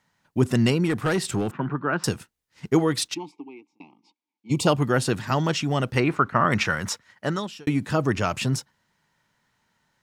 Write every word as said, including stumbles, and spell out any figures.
with the Name Your Price tool from Progressive. It works just the way it sounds. You tell Progressive how much you want to pay for car insurance, and they'll show you coverage options